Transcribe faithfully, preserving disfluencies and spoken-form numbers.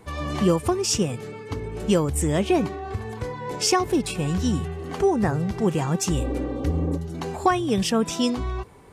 有风险，有责任，消费权益不能不了解。欢迎收听